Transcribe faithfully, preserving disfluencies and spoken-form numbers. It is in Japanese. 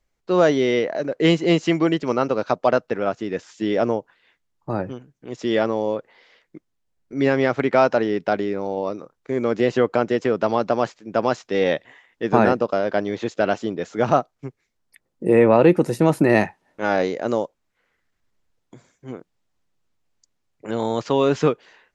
とはいえ、あの遠遠心分離地もなんとかかっぱらってるらしいですし、あの、はい。うん、し、あの、南アフリカあたりたりの、あの、の原子力鑑定地をだま、騙して、騙して、えっと、はい。なんとかが入手したらしいんですが、えー、悪いことしてますね。はい、あの、うん、あのそう、そう、